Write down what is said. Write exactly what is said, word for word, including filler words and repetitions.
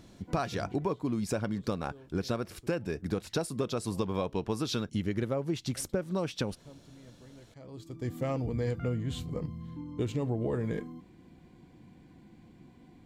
Pazia u boku Lewisa Hamiltona, lecz nawet wtedy, gdy od czasu do czasu zdobywał pole position i wygrywał wyścig z pewnością,